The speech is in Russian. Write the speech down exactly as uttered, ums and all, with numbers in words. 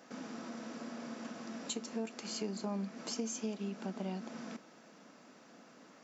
четвертый сезон все серии подряд